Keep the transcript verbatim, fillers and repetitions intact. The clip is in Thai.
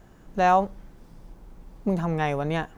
แล้วมึงทำไงวะเนี่ย